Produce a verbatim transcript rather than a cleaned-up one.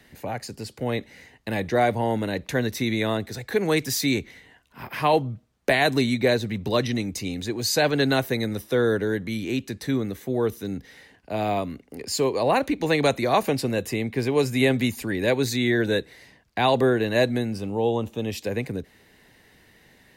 Fox at this point, and I'd drive home and I'd turn the T V on because I couldn't wait to see how badly you guys would be bludgeoning teams. It was seven to nothing in the third, or it'd be eight to two in the fourth, and um, so a lot of people think about the offense on that team because it was the M V three. That was the year that Albert and Edmonds and Roland finished, I think, in the